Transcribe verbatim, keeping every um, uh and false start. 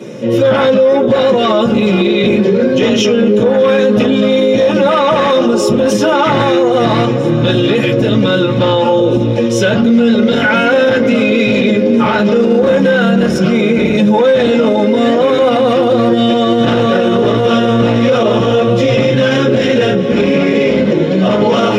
فعلوا براهين جيش الكويت اللي ينامس مسار اللي احتمل معروف سقم المعادي عدونا نسقيه ويل ومرار. هذا الوطن اليوم جينا ملبي أرواح